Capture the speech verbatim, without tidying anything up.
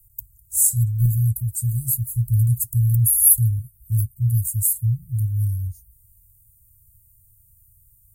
S'il devait cultiver, ce fut par l'expérience seule, la conversation, les voyages.